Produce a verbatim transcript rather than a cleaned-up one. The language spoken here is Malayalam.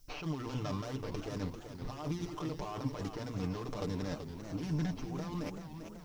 മുഴുവൻ നന്നായി പഠിക്കാനും ഭാവിയിലേക്കുള്ള പാഠം പഠിക്കാനും നിന്നോട് പറഞ്ഞതിന് നീ എന്തിനാ ചൂടാവുന്നേ?